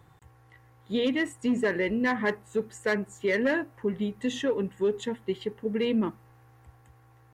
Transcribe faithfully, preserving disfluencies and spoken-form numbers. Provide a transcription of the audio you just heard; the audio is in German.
Jedes dieser Länder hat substanzielle politische und wirtschaftliche Probleme.